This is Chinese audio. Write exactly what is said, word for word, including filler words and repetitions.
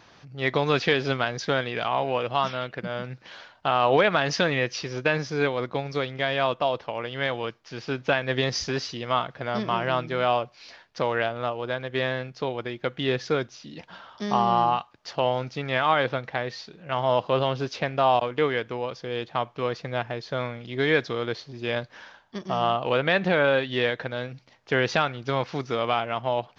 你的工作确实是蛮顺利的，然后我的话呢，可能，啊、我也蛮顺利的，其实，但是我的工作应该要到头了，因为我只是在那边实习嘛，可能嗯马上就嗯要走人了。我在那边做我的一个毕业设计，嗯啊、从今年二月份开始，然后合同是签到六月多，所以差不多现在还剩一个月左右的时间。嗯嗯啊、我的 mentor 也可能就是像你这么负责吧，然后